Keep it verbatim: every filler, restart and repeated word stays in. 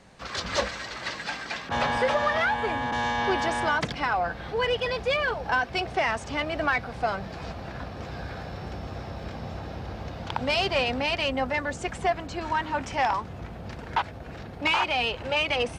Susan, what happened? We just lost power. What are you gonna do? Uh, think fast. Hand me the microphone. Mayday, Mayday, November six seven two one Hotel. Mayday, Mayday,